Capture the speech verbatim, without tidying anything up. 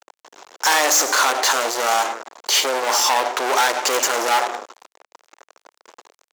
ask the team how do I get the